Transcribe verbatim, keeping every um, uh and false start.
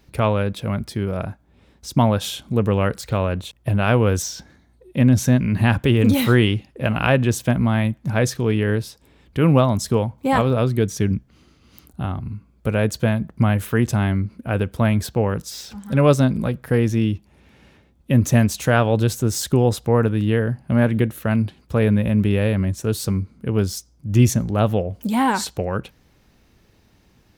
college. I went to a smallish liberal arts college, and I was innocent and happy and yeah. free. And I just spent my high school years doing well in school. Yeah. I was, I was a good student. Um, but I'd spent my free time either playing sports, uh-huh. and it wasn't like crazy intense travel, just the school sport of the year. I mean, I had a good friend play in the N B A. I mean, so there's some, it was decent level yeah. sport.